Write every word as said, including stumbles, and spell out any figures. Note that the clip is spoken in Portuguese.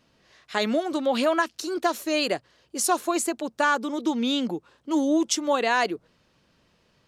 Raimundo morreu na quinta-feira e só foi sepultado no domingo, no último horário.